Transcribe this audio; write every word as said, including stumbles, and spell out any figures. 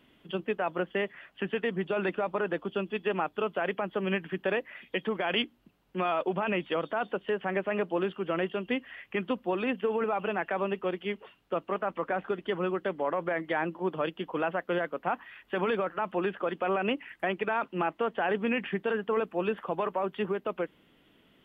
तापर से CCTV visual देखा पर देखुंत जे मात्र चार पांच मिनिट भितर एठू गाड़ी उभा नहीं अर्थात से सांगे सांगे पुलिस को जनई किंतु पुलिस जो भाई भाव में नाकाबंदी करके तत्परता प्रकाश करके गोटे बड़ गैंग को धरिकी खुलासा करने कथा से भली घटना पुलिस कर पारानी कहीं मात्र चार मिनिट भितर जो पुलिस खबर पाउची हुए तो